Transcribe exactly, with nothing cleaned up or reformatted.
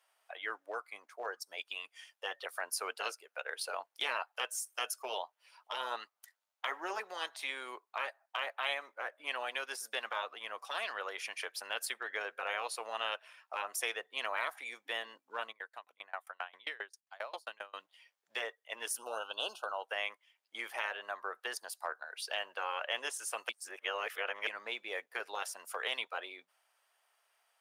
uh, you're working towards making that difference so it does get better. So yeah, that's that's cool. Um, I really want to, I, I, I am, uh, you know, I know this has been about, you know, client relationships, and that's super good, but I also want to um, say that, you know, after you've been running your company now for nine years, I also know that, and this is more of an internal thing, you've had a number of business partners. And, uh, and this is something that, you know, maybe a good lesson for anybody